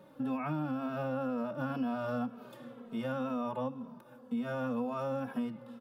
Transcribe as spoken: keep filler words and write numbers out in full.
دعاءنا يا رب يا واحد